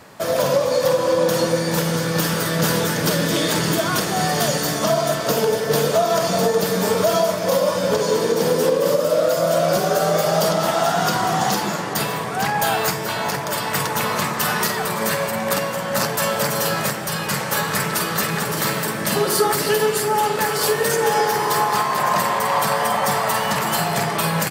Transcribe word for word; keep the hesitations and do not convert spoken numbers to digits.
Something is wrong.